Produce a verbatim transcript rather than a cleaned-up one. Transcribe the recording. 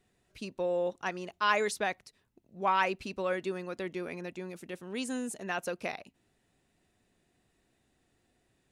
people. I mean, I respect why people are doing what they're doing, and they're doing it for different reasons, and that's okay.